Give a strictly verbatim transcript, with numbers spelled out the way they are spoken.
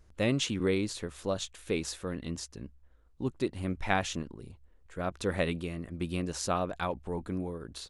Then she raised her flushed face for an instant, looked at him passionately, dropped her head again, and began to sob out broken words.